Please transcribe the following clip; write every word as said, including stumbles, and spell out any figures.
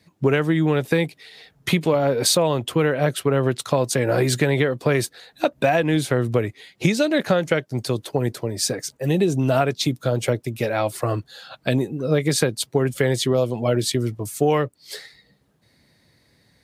whatever you want to think. People I saw on Twitter, X, whatever it's called, saying, oh, he's going to get replaced. Not bad news for everybody. He's under contract until twenty twenty-six, and it is not a cheap contract to get out from. And like I said, supported fantasy relevant wide receivers before.